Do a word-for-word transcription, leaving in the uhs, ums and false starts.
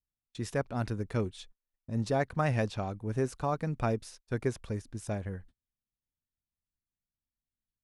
She stepped onto the coach, and Jack my Hedgehog with his cock and pipes took his place beside her.